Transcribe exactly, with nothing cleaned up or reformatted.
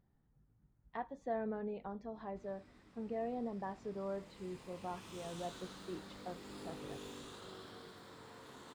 At the ceremony, Antal Heizer, Hungarian ambassador to Slovakia, read the speech of the President.